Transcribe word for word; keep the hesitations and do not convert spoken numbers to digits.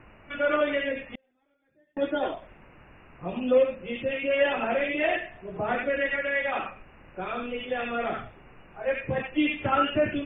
करो ये सोचो, हम लोग जीतेंगे या हारेंगे वो बाद में देखा जाएगा, काम नहीं किया हमारा। अरे पच्चीस साल से